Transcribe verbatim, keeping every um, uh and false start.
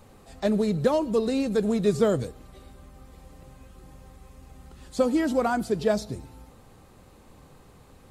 and we don't believe that we deserve it. So here's what I'm suggesting.